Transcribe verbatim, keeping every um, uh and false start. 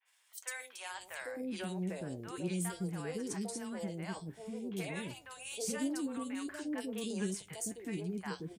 서울시민과 일상생활을 작성하는 개별 행동이 시간적으로 매우 가깝게 이어질 것을 보입니다.